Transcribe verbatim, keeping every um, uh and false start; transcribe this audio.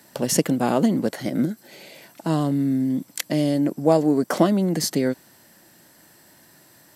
play second violin with him. Um, and while we were climbing the stairs,